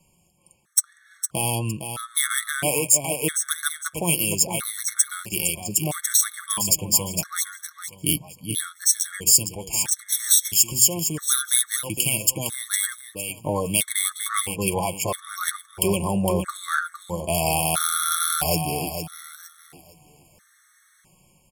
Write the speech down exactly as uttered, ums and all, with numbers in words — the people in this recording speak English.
Um, uh, it's, I, it's, the point is, I the eggs. It's more almost concerned that you, you, a simple task. It's concerned for your you can't, it's going to or maybe you will have trouble doing homework, or, uh, uh,